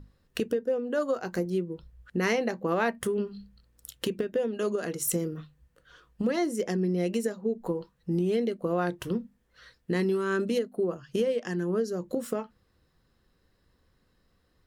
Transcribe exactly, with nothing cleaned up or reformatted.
Kipepeo mdogo akajibu, naenda kwa watu. Kipepeo mdogo alisema, mwezi ameniagiza huko niende kwa watu na niwaambie kuwa yeye ana uwezo wa kufa.